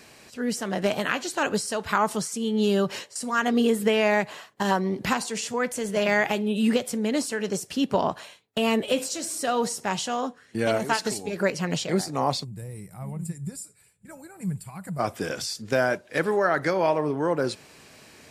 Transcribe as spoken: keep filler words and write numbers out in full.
through some of it. And I just thought it was so powerful seeing you. Swanami is there. Um, Pastor Schwartz is there, and you get to minister to this people. And it's just so special. Yeah, and I thought this cool. would be a great time to share. It was it. an awesome day. I want to say this, you know, we don't even talk about this, that everywhere I go all over the world as